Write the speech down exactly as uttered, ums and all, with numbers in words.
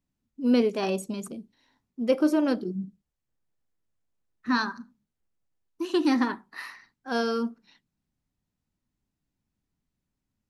मिलता है इसमें से। देखो सुनो तुम। हाँ। हाँ। अ,